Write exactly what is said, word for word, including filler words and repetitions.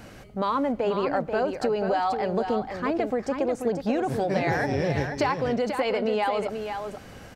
Mom and baby Mom are and baby both are doing both well doing and looking well kind, of ridiculously kind of ridiculously beautiful there. Jacqueline did Jacqueline say that Mielle is